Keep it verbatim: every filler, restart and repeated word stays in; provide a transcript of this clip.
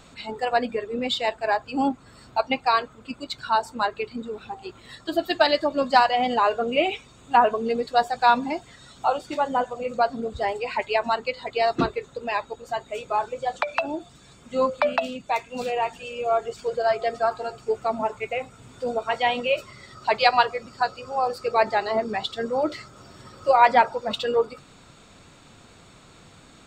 भयंकर वाली गर्मी में शेयर कराती हूँ अपने कानपुर की कुछ खास मार्केट हैं जो वहाँ की। तो सबसे पहले तो हम लोग जा रहे हैं लाल बंगले। लाल बंगले में थोड़ा सा काम है और उसके बाद लाल बंगले के बाद हम लोग जाएंगे हटिया मार्केट। हटिया मार्केट तो मैं आपको अपने साथ कई बार ले जा चुकी हूँ, जो कि पैकिंग वगैरह की और डिस्पोजल आइटम का थोड़ा थोक का मार्केट है, तो वहाँ जाएंगे। हटिया मार्केट दिखाती हूँ और उसके बाद जाना है मेस्टर्न रोड। तो आज आपको मेस्टर्न रोड